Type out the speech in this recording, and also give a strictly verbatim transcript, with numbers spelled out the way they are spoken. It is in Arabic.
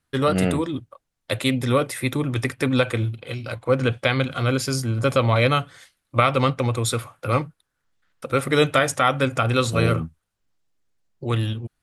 دلوقتي امم. تول، اكيد دلوقتي في تول بتكتب لك ال- الاكواد اللي بتعمل اناليسز لداتا معينه بعد ما انت ما توصفها. تمام. طب افرض انت عايز تعدل تعديله صغيره،